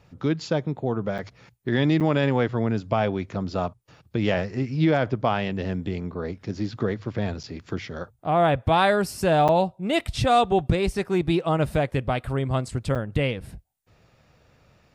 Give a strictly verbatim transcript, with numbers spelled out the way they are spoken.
good second quarterback. You're going to need one anyway for when his bye week comes up. But yeah, you have to buy into him being great because he's great for fantasy for sure. All right, buy or sell. Nick Chubb will basically be unaffected by Kareem Hunt's return. Dave.